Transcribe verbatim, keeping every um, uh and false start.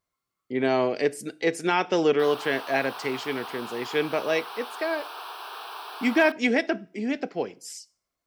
You know, it's it's not the literal tra- adaptation or translation, but like it's got you got you hit the you hit the points.